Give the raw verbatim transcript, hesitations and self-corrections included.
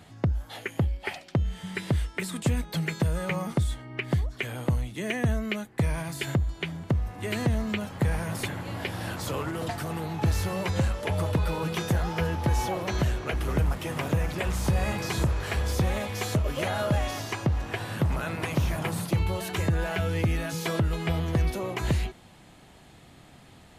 Y escuché tu nota de voz. Ya voy yendo a casa, yendo a casa. Solo con un beso, poco a poco voy quitando el peso. No hay problema que no arregle el sexo, sexo, ya ves. Maneja los tiempos, que en la vida es solo un momento.